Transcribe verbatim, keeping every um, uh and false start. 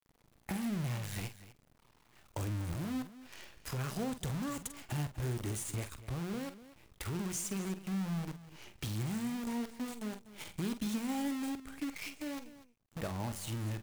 un navet, oignon, poireaux, tomates, un peu de serpolet, tous ces légumes bien lavés et bien épluchés dans une